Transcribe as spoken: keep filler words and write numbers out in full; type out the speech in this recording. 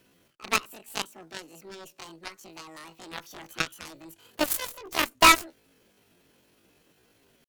about successful businessmen who spend much of their life in offshore tax havens. The system just doesn't